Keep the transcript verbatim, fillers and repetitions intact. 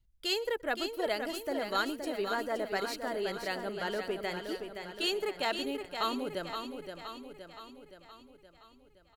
కేంద్ర ప్రభుత్వ రంగస్థల వాణిజ్య వివాదాల పరిష్కార యంత్రాంగం బలోపేతానికి కేంద్ర కేబినెట్ ఆమోదం.